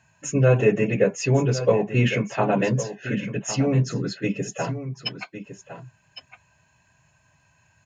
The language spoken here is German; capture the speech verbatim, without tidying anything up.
Vorsitzender der Delegation des Europäischen Parlaments für die Beziehungen zu Usbekistan.